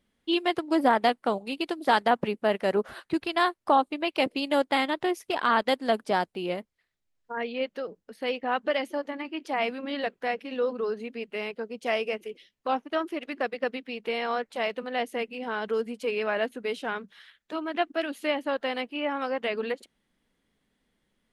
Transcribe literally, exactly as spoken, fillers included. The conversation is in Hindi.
ये मैं तुमको ज्यादा कहूंगी कि तुम ज्यादा प्रीफर करो, क्योंकि ना कॉफी में कैफीन होता है ना, तो इसकी आदत लग जाती है। हाँ ये तो सही कहा, पर ऐसा होता है ना कि चाय भी मुझे लगता है कि लोग रोज ही पीते हैं, क्योंकि चाय कैसी, कॉफी तो हम फिर भी कभी कभी पीते हैं, और चाय तो मतलब ऐसा है कि हाँ रोज ही चाहिए वाला, सुबह शाम। तो मतलब पर उससे ऐसा होता है ना कि हम अगर रेगुलर